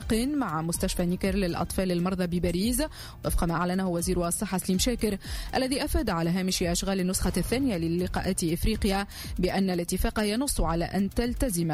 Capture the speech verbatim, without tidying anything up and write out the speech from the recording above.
مع مستشفى نيكر للأطفال للمرضى بباريس، وفق ما أعلنه وزير الصحة سليم شاكر الذي أفاد على هامش أشغال النسخة الثانية للقاءات إفريقيا بأن الاتفاق ينص على أن تلتزم